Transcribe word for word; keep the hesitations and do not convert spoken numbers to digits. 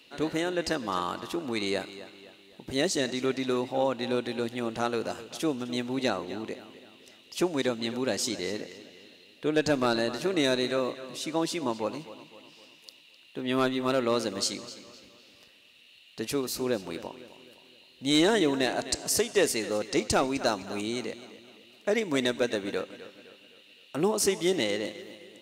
Two Pian Letema, the two Mudia. Pian Dilo Dilo, Ho, Dilo Dilo, Nyon Taluda, two Mimuja wood. Two widow Mimuda she did. Two Letema, the two near Lido, she gon' see my body. To me, my mother laws and machine. The two Sulam Weebo. Nia, you know, say this is the data with them weed. I didn't win a better video. I don't say bien.